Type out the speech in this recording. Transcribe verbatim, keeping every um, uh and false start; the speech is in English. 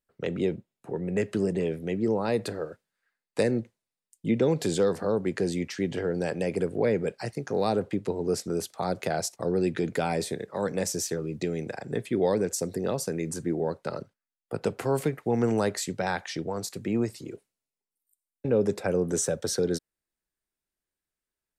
maybe you were manipulative, maybe you lied to her, then you don't deserve her because you treated her in that negative way. But I think a lot of people who listen to this podcast are really good guys who aren't necessarily doing that. And if you are, that's something else that needs to be worked on. But the perfect woman likes you back. She wants to be with you. I know the title of this episode is